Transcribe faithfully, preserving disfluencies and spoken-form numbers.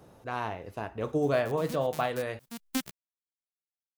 ได้สัตว์เดี๋ยวกูกับพวกไอ้โจไปเลย